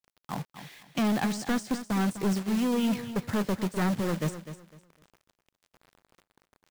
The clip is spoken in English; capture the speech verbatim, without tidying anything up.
And our stress response is really the perfect example of this.